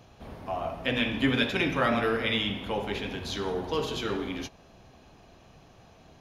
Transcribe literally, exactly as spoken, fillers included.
Uh, and then given the tuning parameter, any coefficient that's zero or close to zero, we can just